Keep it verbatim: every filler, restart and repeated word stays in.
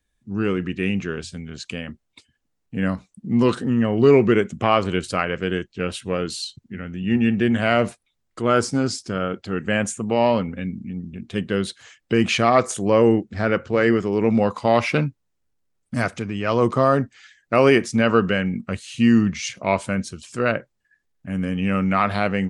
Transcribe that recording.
really be dangerous in this game. You know, looking a little bit at the positive side of it, it just was, you know, the Union didn't have Glesnes to to advance the ball and, and, and take those big shots. Lowe had to play with a little more caution after the yellow card. Elliott's never been a huge offensive threat. And then, you know, not having